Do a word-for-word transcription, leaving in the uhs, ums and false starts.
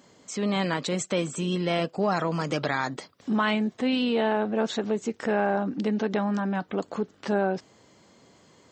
În aceste zile cu aromă de brad. Mai întâi vreau să vă zic că dintotdeauna mi-a plăcut